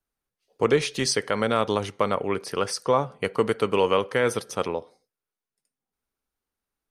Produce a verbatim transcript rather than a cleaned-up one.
Po dešti se kamenná dlažba na ulici leskla, jako by to bylo velké zrcadlo.